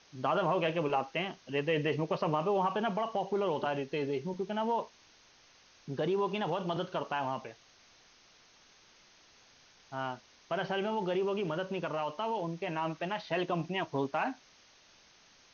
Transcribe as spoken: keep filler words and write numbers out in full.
दादा भाऊ क्या क्या बुलाते हैं रितेश देशमुख को, सब वहां पे वहां पे ना बड़ा पॉपुलर होता है रितेश देशमुख, क्योंकि ना वो गरीबों की ना बहुत मदद करता है वहां पे। हाँ। पर असल में वो गरीबों की मदद नहीं कर रहा होता, वो उनके नाम पे ना शेल कंपनियां खोलता है।